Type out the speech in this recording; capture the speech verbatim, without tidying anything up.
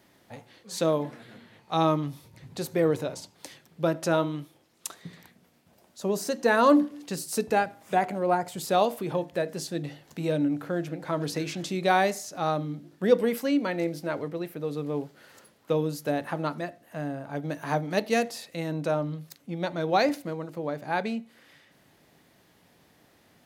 Right? So um, just bear with us. But um, so we'll sit down, just sit that back and relax yourself. We hope that this would be an encouragement conversation to you guys. Um, real briefly, my name is Nat Wibberley, for those of the, those that have not met. Uh, I've met, I haven't met yet. And um, you met my wife, my wonderful wife, Abby.